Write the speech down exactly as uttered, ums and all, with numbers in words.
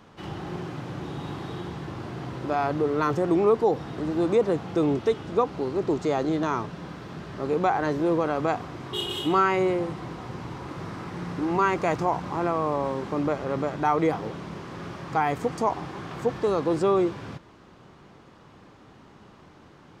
và làm theo đúng lối cổ. Chúng tôi biết là từng tích gốc của cái tủ chè như thế nào. Và cái bệ này chúng tôi gọi là bệ mai mai cài thọ, hay là còn bệ là bệ đào điểu, cài phúc thọ. Phúc tức là con rơi.